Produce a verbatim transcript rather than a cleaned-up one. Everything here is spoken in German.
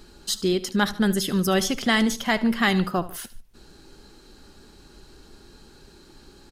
steht, macht man sich um solche Kleinigkeiten keinen Kopf.